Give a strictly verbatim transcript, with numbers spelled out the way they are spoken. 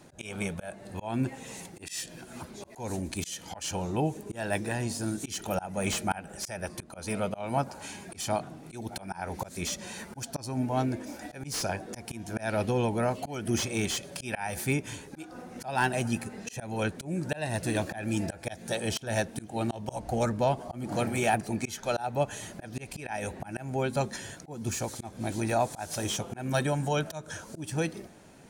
évében van, és a korunk is hasonló jelleggel, hiszen az iskolában is már szerettük az irodalmat, és a jó tanárokat is. Most azonban visszatekintve erre a dologra, Koldus és Királyfi, mi talán egyik se voltunk, de lehet, hogy akár mind a kettő is lehettünk volna abba a korba, amikor mi jártunk iskolába, mert ugye királyok már nem voltak, koldusoknak meg ugye apácaisok nem nagyon voltak, úgyhogy